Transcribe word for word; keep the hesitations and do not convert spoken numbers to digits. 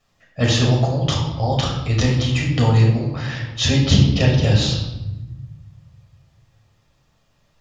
Elle se rencontre entre et d'altitude dans les monts Tsvetikalias.